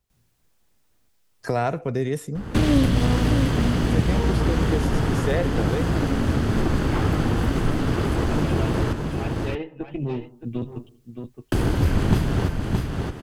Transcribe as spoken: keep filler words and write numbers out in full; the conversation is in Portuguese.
Claro, poderia sim. Você tem o costume de assistir série também? Mais série do que, mu- do, do, do, do que